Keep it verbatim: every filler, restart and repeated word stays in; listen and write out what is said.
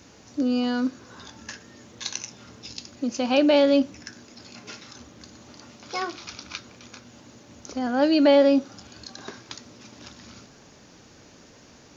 Yeah. You say, hey, Bailey. No. Say, I love you, Bailey.